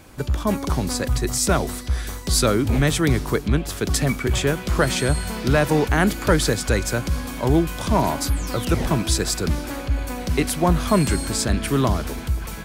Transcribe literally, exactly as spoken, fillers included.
the pump concept itself. So, measuring equipment for temperature, pressure, level and process data are all part of the pump system. It's one hundred percent reliable.